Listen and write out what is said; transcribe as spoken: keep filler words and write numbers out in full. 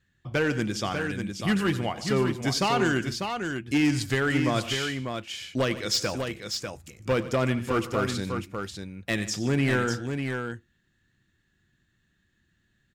Better than Dishonored. Better than Dishonored. Here's the reason why. Here's so, reason why. Dishonored, so Dishonored is very is much, very much like a stealth, like game, a stealth game, but done in first person, first person, and it's linear, and it's linear.